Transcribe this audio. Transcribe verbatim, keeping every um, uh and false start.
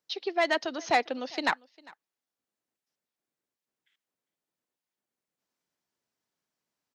Acho que vai dar tudo certo no final.